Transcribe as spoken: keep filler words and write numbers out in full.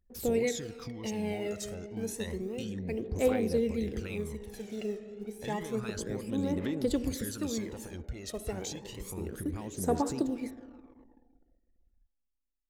Böyle, kursen mod at eee, træde ud nasıl af denir? E U Hani, på fredag på eğlenceli değil, on planen. sekizde değil, bir Alligevel tiyatroya har jeg spurgt katılıyorsun Malene ve Vind, gece bu professor hisste ved Center uyuyor. for Europæisk Sosyal Politik medya for hissediyorsun. Københavns Sabah da Universitet. bu his